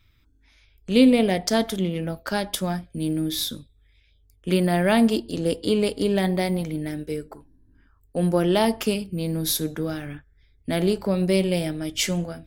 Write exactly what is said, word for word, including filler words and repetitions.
Lile la tatu lililokatwa ni nusu. Lina rangi ile ile ila ndani lina mbegu. Umbo lake ni nusu duara na liko mbele ya machungwa